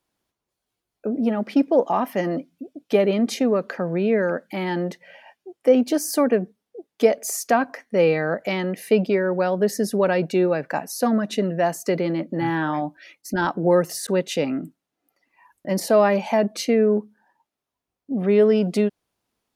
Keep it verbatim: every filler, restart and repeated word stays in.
you know, people often get into a career and they just sort of get stuck there and figure, well, this is what I do. I've got so much invested in it now. It's not worth switching. And so I had to really do